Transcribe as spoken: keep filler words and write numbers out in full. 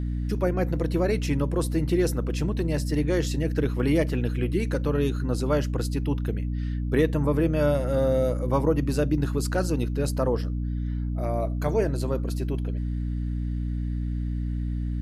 Хочу поймать на противоречии, но просто интересно, почему ты не остерегаешься некоторых влиятельных людей, которые их называешь проститутками? При этом во время, э, во вроде безобидных высказываниях ты осторожен. Э, кого я называю проститутками?